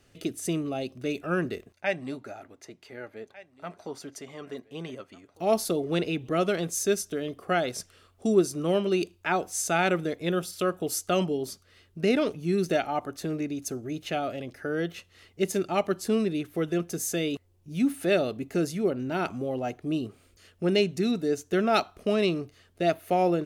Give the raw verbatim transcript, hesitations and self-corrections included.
make it seem like they earned it. I knew God would take care of it. I'm closer to him than any of you. Also, when a brother and sister in Christ who is normally outside of their inner circle stumbles, they don't use that opportunity to reach out and encourage. It's an opportunity for them to say, you failed because you are not more like me. When they do this, they're not pointing that fallen